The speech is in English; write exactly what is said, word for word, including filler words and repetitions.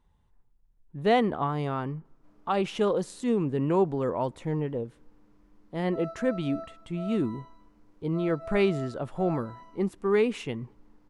Then, Aion, I shall assume the nobler alternative, and attribute to you, in your praises of Homer, inspiration